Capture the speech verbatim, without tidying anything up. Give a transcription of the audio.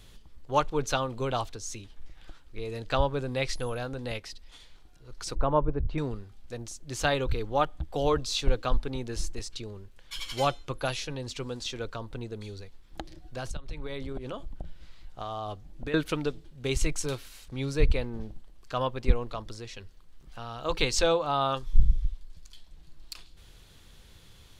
What would sound good after C? Okay, then come up with the next note and the next. So come up with a tune. Then decide, okay, what chords should accompany this this tune? What percussion instruments should accompany the music? That's something where you you know uh, build from the basics of music and come up with your own composition. Uh, okay, so uh,